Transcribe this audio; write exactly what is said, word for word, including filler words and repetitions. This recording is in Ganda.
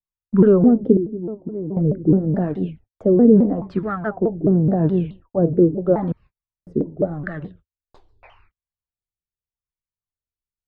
buli omwakkiriza okubeera eggwanga lye tewali anagibwangako ggwanga lye wadde obuganda eggwanga lye.